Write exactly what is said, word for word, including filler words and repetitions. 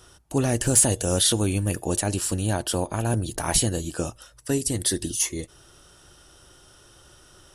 布赖特塞德是位于美国加利福尼亚州阿拉米达县的一个非建制地区。